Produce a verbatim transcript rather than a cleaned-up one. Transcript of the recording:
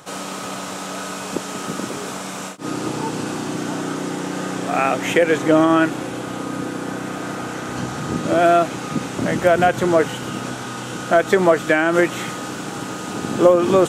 Wow, shit is gone. Well, I got not too much, not too much damage. Little, little